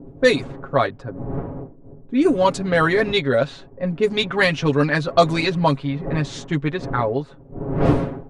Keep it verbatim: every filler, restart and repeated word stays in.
"Faith," cried Tubby, "do you want to marry a negress and give me grandchildren as ugly as monkeys and as stupid as owls?"